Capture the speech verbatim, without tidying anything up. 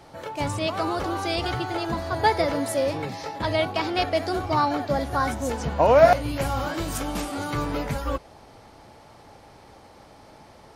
कैसे कहूँ तुमसे कि कितनी मोहब्बत है तुमसे, अगर कहने पे तुमको आऊँ तो अल्फाज भूल जाऊँ।